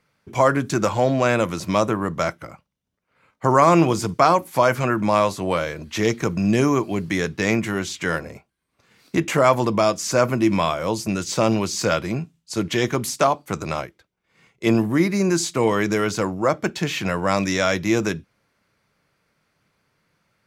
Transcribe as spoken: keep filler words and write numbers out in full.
departed to the homeland of his mother Rebekah. Haran was about five hundred miles away, and Jacob knew it would be a dangerous journey. He had traveled about seventy miles, and the sun was setting, so Jacob stopped for the night. In reading the story, there is a repetition around the idea that